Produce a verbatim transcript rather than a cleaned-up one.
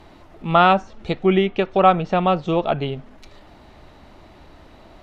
মাছ, ভেকুলী, কেঁকোৰা, মিছা মাছ, জোক আদি।